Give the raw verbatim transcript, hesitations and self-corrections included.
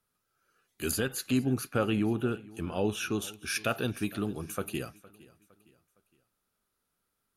Gesetzgebungsperiode im Ausschuss Stadtentwicklung und Verkehr.